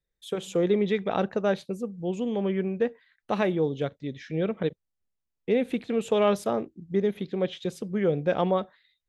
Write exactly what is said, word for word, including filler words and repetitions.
söz söylemeyecek ve arkadaşlığınızı bozulmama yönünde daha iyi olacak diye düşünüyorum. Hani benim fikrimi sorarsan benim fikrim açıkçası bu yönde ama